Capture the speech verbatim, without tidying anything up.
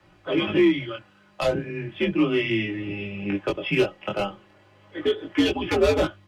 Ahí al centro de, de capacidad, acá. ¿Queda muy cerca acá?